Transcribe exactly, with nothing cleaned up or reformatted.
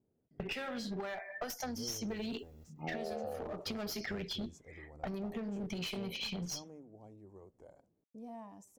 The curves were ostensibly chosen for optimal security and implementation efficiency. Tell me why you wrote that. Yes,